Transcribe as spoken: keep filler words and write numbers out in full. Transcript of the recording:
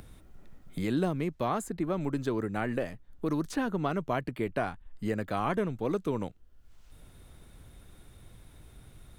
எல்லாமே பாசிட்டிவா முடிஞ்ச ஒரு நாள்ல ஒரு உற்சாகமான பாட்டு கேட்டா எனக்கு ஆடணும் போல தோணும்.